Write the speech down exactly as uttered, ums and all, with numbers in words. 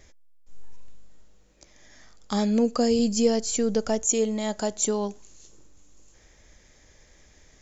А ну ка иди отсюда, котельная котел